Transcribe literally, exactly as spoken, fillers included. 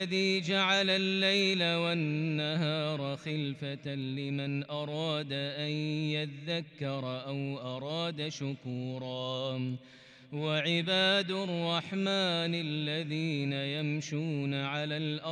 الذي جعل الليل والنهار خلفة لمن أراد أن يذكر أو أراد شكورا وعباد الرحمن الذين يمشون على الأرض